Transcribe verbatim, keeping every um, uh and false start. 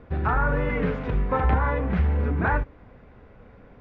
I used to find the master